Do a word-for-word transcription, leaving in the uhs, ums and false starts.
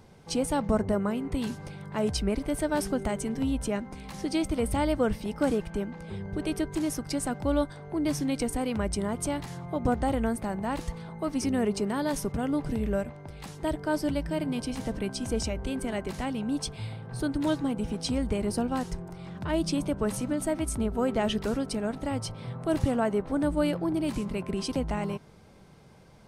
Ce să abordăm mai întâi? Aici merită să vă ascultați intuiția. Sugestiile sale vor fi corecte. Puteți obține succes acolo unde sunt necesare imaginația, o abordare non-standard, o viziune originală asupra lucrurilor. Dar cazurile care necesită precizie și atenție la detalii mici sunt mult mai dificil de rezolvat. Aici este posibil să aveți nevoie de ajutorul celor dragi, vor prelua de bunăvoie unele dintre grijile tale.